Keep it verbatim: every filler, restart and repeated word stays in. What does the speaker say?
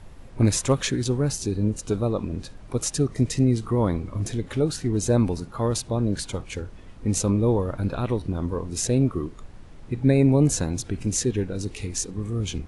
When a structure is arrested in its development, but still continues growing until it closely resembles a corresponding structure in some lower and adult member of the same group, it may in one sense be considered as a case of reversion.